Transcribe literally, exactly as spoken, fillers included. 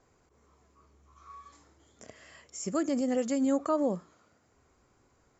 сегодня день рождения у кого